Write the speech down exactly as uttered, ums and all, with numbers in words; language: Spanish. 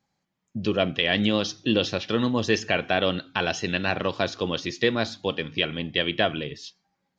Durante años, los astrónomos descartaron a las enanas rojas como sistemas potencialmente habitables.